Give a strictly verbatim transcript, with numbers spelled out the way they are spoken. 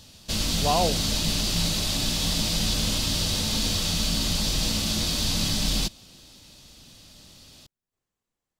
Uau!